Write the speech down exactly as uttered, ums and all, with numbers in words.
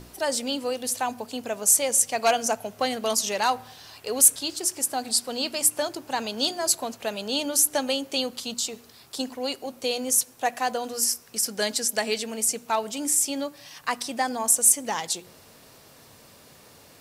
Atrás de mim, vou ilustrar um pouquinho para vocês, que agora nos acompanham no Balanço Geral, os kits que estão aqui disponíveis, tanto para meninas quanto para meninos. Também tem o kit que inclui o tênis para cada um dos estudantes da rede municipal de ensino aqui da nossa cidade.